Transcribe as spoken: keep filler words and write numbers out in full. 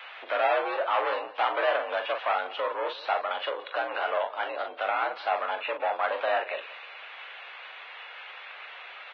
दरावीर आवळेन तांबड्या रंगाच्या फळांचो रोस साबणाच्या उदकांत घालो आनी अंतराळांत साबणाचे बोमाडे तयार केले.